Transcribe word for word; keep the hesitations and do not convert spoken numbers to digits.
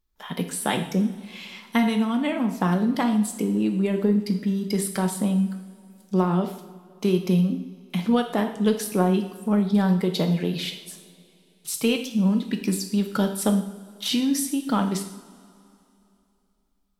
That exciting. And in honor of Valentine's Day, we are going to be discussing love, dating, and what that looks like for younger generations. Stay tuned because we've got some juicy conversations